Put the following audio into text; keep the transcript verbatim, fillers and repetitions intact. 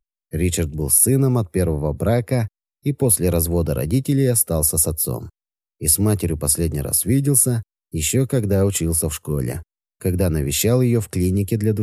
Ричард был сыном от первого брака и после развода родителей остался с отцом. И с матерью последний раз виделся еще когда учился в школе, когда навещал ее в клинике для